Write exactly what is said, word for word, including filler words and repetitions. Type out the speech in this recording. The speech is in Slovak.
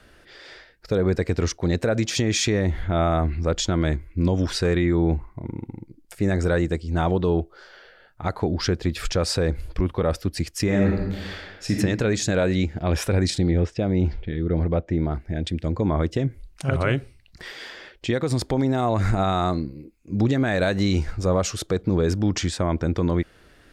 ktoré bude také trošku netradičnejšie a začíname novú sériu Finax radí takých návodov, ako ušetriť v čase prudko rastúcich cien. Síce netradičné radi, ale s tradičnými hostiami, čiže Jurom Hrbatým a Jančím Tonkom. Ahojte. Ahoj. Čiže ako som spomínal, budeme aj radi za vašu spätnú väzbu, či sa vám tento nový